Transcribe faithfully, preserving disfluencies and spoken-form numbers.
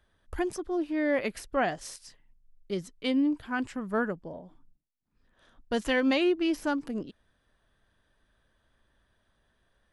principle here expressed is incontrovertible, but there may be something